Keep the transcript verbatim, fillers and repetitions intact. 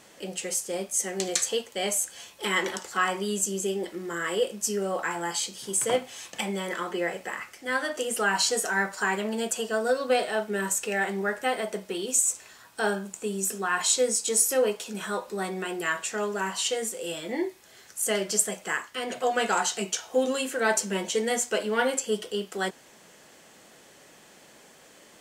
interested. So I'm going to take this and apply these using my Duo eyelash adhesive, and then I'll be right back. Now that these lashes are applied, I'm going to take a little bit of mascara and work that at the base of these lashes just so it can help blend my natural lashes in. So just like that. And oh my gosh, I totally forgot to mention this, but you want to take a blend